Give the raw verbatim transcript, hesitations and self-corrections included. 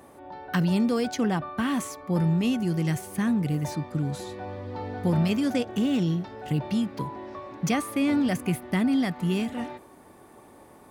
habiendo hecho la paz por medio de la sangre de su cruz. Por medio de Él, repito, ya sean las que están en la tierra